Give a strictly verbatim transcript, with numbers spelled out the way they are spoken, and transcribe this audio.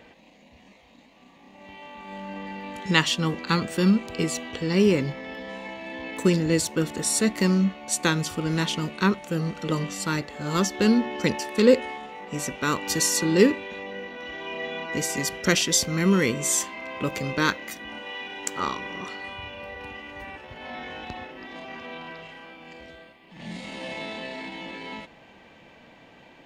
National anthem is playing. Queen Elizabeth the Second stands for the national anthem alongside her husband, Prince Philip. He's about to salute. This is Precious Memories, looking back. Ah.